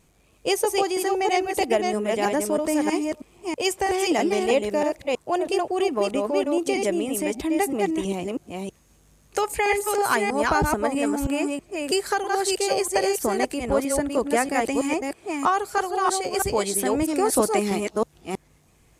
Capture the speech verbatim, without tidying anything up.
इस पोजीशन में रहने से गर्मियों में ज्यादा सोते हैं। इस तरह से लंबे लेटकर उनकी पूरी बॉडी को नीचे जमीन से ठंडक मिलती है। तो फ्रेंड्स, आई होप आप समझ गए होंगे कि खरगोश के इस तरह सोने की पोजीशन को क्या कहते हैं और खरगोश इस पोजीशन में क्यों सोते हैं।